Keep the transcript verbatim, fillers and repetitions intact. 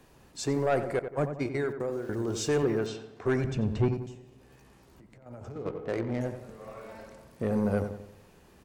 Seemed like uh, what you hear Brother Lucilius preach and teach, you kind of hooked, amen? And uh,